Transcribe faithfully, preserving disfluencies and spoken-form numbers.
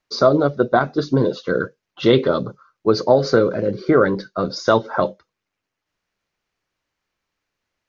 Son of the Baptist minister, Jacob was also an adherent of self-help.